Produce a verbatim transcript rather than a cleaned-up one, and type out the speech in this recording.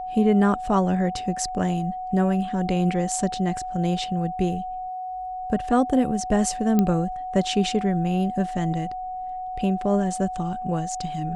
He did not follow her to explain, knowing how dangerous such an explanation would be, but felt that it was best for them both that she should remain offended, painful as the thought was to him.